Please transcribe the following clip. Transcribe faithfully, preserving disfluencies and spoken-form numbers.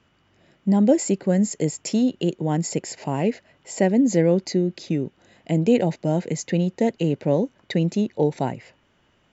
Number Sequence is T eight one six five seven zero two Q and date of birth is twenty third April twenty O five